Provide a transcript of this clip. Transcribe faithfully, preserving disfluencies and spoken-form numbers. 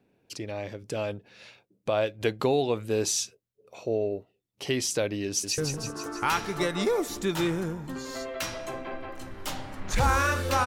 and I have done. But the goal of this whole case study is to I could get used to this. Time